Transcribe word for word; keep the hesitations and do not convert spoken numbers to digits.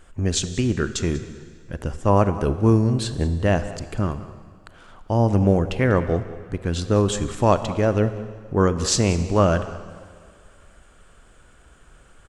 miss a beat or two at the thought of the wounds and death to come, all the more terrible because those who fought together were of the same blood.